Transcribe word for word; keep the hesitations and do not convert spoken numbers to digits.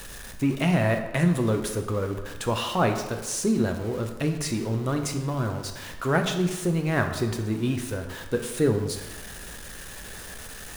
The air envelopes the globe to a height at sea level of eighty or ninety miles, gradually thinning out into the ether that fills